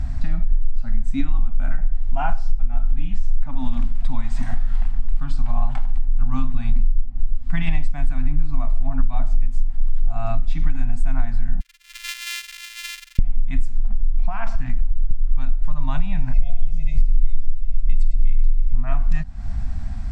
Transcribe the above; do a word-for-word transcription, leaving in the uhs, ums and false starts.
too, so I can see it a little bit better. Last but not least, a couple of toys here. First of all, the Rodelink. Pretty inexpensive. I think this was about four hundred bucks. It's uh, cheaper than a Sennheiser. It's plastic, but for the money and how easy it is to use, it's great. Mount this